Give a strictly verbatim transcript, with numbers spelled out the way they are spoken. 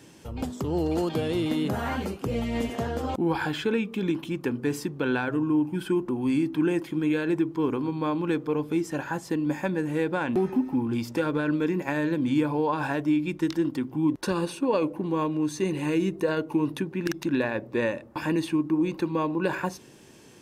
waxaa shalay kelinkii dambe si ballaadho loogu soo dhoweeyey duleedka magaalada Boorama maamule Professor Xasan Maxamed Heebaan oo ku guuleystay abaalmarin caalami ah oo ah adeegida danta guud taasoo ay ku maamuseen hay'adda Accountability Lab waxaana soo dhoweynta maamule Xasan